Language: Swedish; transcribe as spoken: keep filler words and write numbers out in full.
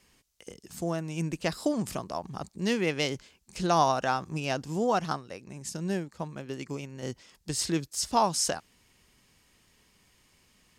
få en indikation från dem att nu är vi klara med vår handläggning, så nu kommer vi gå in i beslutsfasen.